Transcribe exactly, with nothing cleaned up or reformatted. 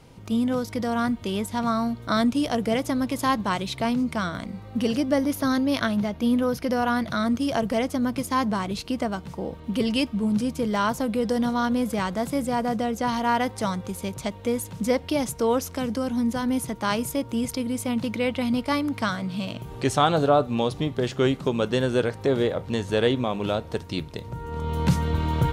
तीन रोज के दौरान तेज हवाओं, आंधी और गरज चमक के साथ बारिश का इम्कान। गिलगित बल्तिस्तान में आइंदा तीन रोज के दौरान आंधी और गरज चमक के साथ बारिश की तवक्को। गिलगित, बूंजी, चिल्लास और गिरदोनवा में ज्यादा से ज्यादा दर्जा हरारत चौंतीस से छत्तीस, जबकि अस्तोर्स, करदू और हुंजा में सताईस से तीस डिग्री सेंटीग्रेड रहने का इम्कान है। किसान हजरात मौसमी पेशगोई को मद्देनजर रखते हुए अपने ज़राई मामूलात तरतीब दें।